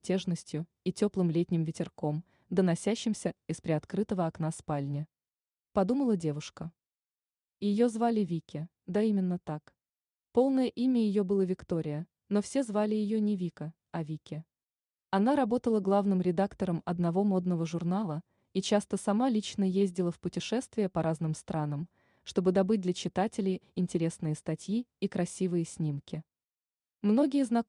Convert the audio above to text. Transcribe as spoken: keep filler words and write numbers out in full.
безмятежностью и теплым летним ветерком, доносящимся из приоткрытого окна спальни. Подумала девушка. Ее звали Вики, да именно так. Полное имя ее было Виктория, но все звали ее не Вика, а Вики. Она работала главным редактором одного модного журнала и часто сама лично ездила в путешествия по разным странам, чтобы добыть для читателей интересные статьи и красивые снимки. Многие знакомые